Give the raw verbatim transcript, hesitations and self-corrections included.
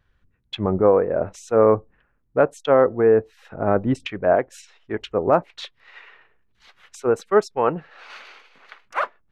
to Mongolia. So let's start with uh, these two bags here to the left. So this first one